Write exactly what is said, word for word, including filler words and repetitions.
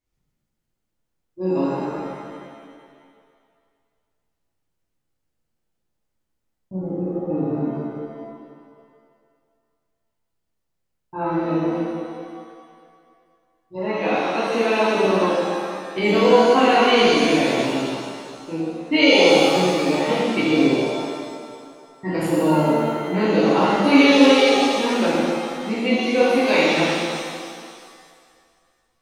いや、なんか、私はその、江戸から明治ぐらいに、その、西洋の文化が入ってくる、なんかその、なんだろう、あっという間に、なんか、全然違う世界になっ